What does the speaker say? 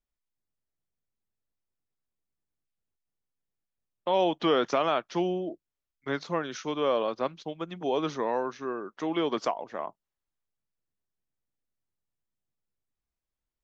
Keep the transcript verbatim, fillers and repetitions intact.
哦，对，咱俩周，没错儿，你说对了，咱们从温尼伯的时候是周六的早上。